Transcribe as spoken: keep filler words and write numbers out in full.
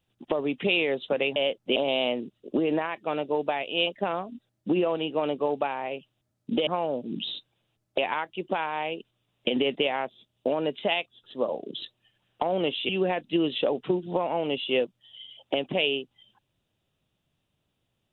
for repairs for their head, and we're not going to go by income. We're only going to go by their homes. They're occupied and that they are on the tax rolls. Ownership. You have to do is show proof of ownership and pay